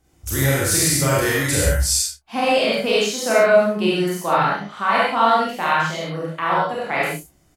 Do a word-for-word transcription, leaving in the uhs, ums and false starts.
three hundred sixty-five day returns. Hey, it's Paige DeSorbo from Giggly Squad. High quality fashion without the price